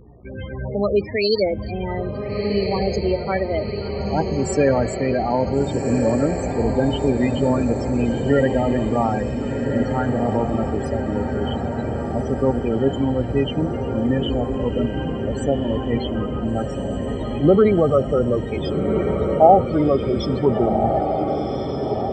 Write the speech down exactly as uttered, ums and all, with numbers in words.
from what we created, and we wanted to be a part of it. After the sale, I stayed at Oliver's with the new owner, but eventually rejoined the team here at Agave and Rye in time to help open up their second location. I took over the original location and initially helped open a second location in Mexico. Liberty was our third location. All three locations were booming.